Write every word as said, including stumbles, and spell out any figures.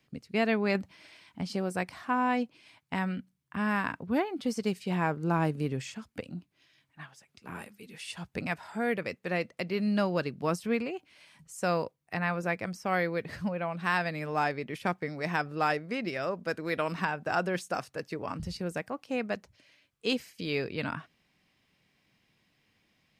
me together with. And she was like, hi, um, uh, we're interested if you have live video shopping. And I was like, live video shopping, I've heard of it, but I, I didn't know what it was really. So, and I was like, I'm sorry, we, we don't have any live video shopping. We have live video, but we don't have the other stuff that you want. And she was like, okay, but if you, you know,